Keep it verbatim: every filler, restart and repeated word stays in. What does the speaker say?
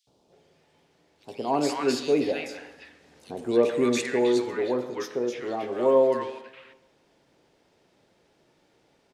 I can honestly say that. I grew up hearing stories of the work of the church around the world.